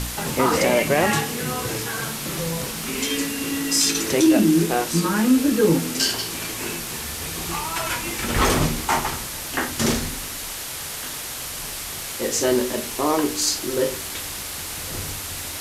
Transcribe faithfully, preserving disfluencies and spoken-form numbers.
Here's the stand ground. Take that fast. Mind the door. It's an advanced lift